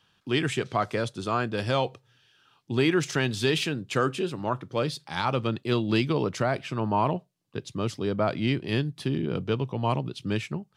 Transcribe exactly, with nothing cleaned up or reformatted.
leadership podcast designed to help leaders transition churches or marketplace out of an illegal attractional model that's mostly about you into a biblical model that's missional.